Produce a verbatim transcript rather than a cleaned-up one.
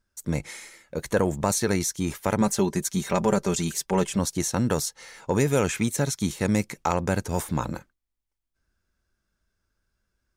kterou v basilejských farmaceutických laboratořích společnosti Sandoz objevil švýcarský chemik Albert Hofmann.